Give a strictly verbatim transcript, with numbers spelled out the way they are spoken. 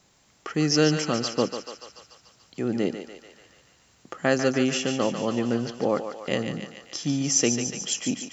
Prison Transport Unit, Preservation of Monuments Board and Kee Seng Street.